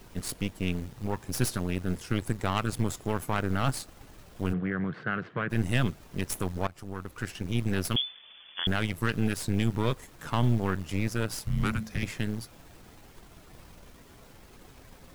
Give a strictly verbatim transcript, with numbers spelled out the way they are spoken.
in speaking more consistently than the truth that God is most glorified in us when we are most satisfied in Him. It's the watchword of Christian hedonism. Now you've written this new book, Come Lord Jesus, Meditations.